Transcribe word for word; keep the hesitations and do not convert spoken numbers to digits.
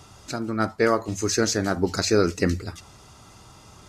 S'han donat peu a confusions en l'advocació del temple.